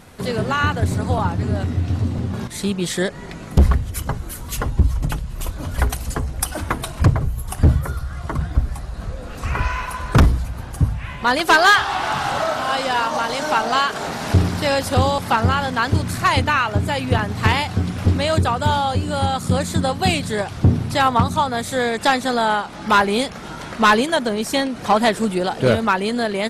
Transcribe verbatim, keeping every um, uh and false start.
这个拉的时候啊，这个十一比十。马林反拉，哎呀，马林反拉，这个球反拉的难度太大了，在远台没有找到一个合适的位置，这样王浩呢是战胜了马林，马林呢等于先淘汰出局了，因为马林呢连。